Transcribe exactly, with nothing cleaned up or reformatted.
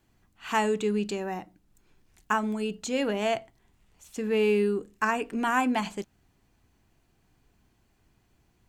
How do we do it? And we do it through I, my method.